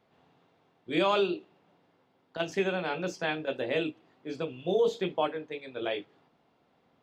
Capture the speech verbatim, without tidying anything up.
We all consider and understand that the health is the most important thing in the life.